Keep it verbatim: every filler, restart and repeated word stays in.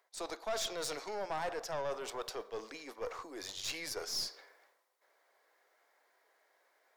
So the question isn't who am I to tell others what to believe, but who is Jesus?